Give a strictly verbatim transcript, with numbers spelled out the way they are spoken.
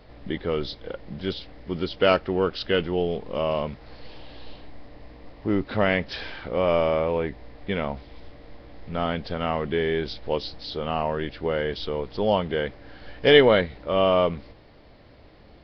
because just with this back to work schedule, um, we were cranked uh, like, you know, nine, ten hour days, plus it's an hour each way, so it's a long day. Anyway, um,